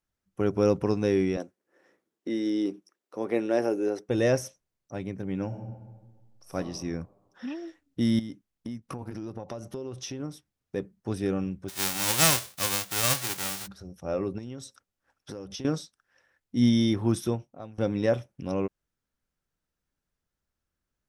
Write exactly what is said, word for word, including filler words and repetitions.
por el pueblo por donde vivían. Y como que en una de esas, de esas peleas, alguien terminó fallecido. Y, y como que los papás de todos los chinos le pusieron, pusieron abogados, abogados privados, y le empezaron a zafar a los niños, pues a los chinos, y justo a un familiar no lo